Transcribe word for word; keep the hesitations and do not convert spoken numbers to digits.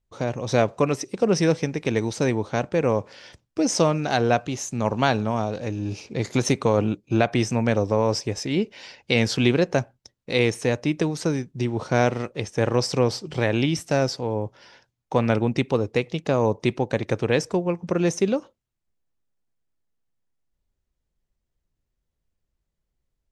dibujar. O sea, conocí- he conocido gente que le gusta dibujar, pero pues son al lápiz normal, ¿no? Al- El, el clásico l- lápiz número dos y así, en su libreta. Este, ¿a ti te gusta di- dibujar este, rostros realistas o con algún tipo de técnica o tipo caricaturesco o algo por el estilo?